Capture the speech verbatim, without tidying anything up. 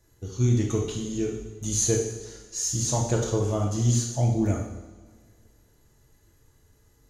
rue des Coquilles, dix-sept, six cent quatre-vingt-dix Angoulins.